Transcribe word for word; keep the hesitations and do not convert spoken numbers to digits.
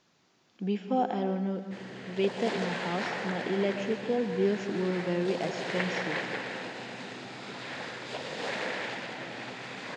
Before I renovated my house, my electrical bills were very expensive.